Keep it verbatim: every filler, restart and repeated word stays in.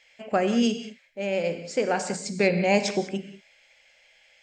aí, é, sei lá se é cibernético, que